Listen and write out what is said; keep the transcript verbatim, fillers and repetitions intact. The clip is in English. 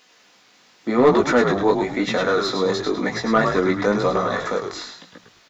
We want to try to work with each other so as to maximize the returns on our efforts.